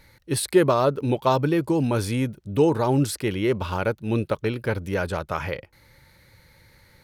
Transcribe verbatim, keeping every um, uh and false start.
اس کے بعد مقابلے کو مزید دو راؤنڈز کے لیے بھارت منتقل کر دیا جاتا ہے۔